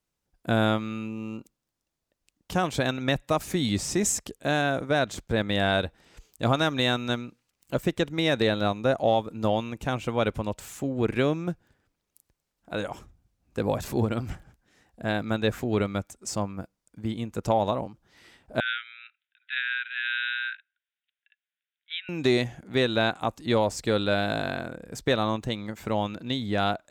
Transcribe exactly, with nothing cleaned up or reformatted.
Um, kanske en metafysisk uh, världspremiär. Jag har nämligen um, jag fick ett meddelande av någon, kanske var det på något forum. Eller ja, det var ett forum. Uh, men det är forumet som vi inte talar om. Indy ville att jag skulle spela någonting från nya